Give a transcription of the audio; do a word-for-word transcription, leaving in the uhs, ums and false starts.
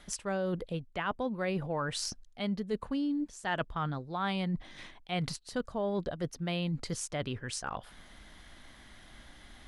rode a dapple gray horse, and the queen sat upon a lion and took hold of its mane to steady herself.